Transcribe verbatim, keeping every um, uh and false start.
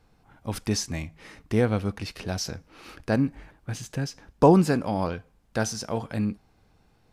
auf Disney. Der war wirklich klasse. Dann, was ist das? Bones and All. Das ist auch ein